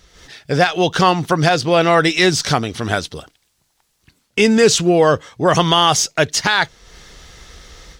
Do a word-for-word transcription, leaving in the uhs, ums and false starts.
that will come from Hezbollah and already is coming from Hezbollah. In this war where Hamas attacked